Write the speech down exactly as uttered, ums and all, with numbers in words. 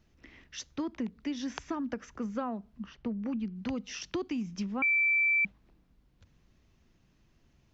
Что ты? Ты же сам так сказал, что будет дочь. Что ты издеваешься?